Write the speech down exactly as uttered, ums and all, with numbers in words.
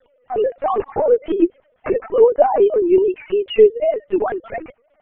on the sound quality and close eye on unique features as to one track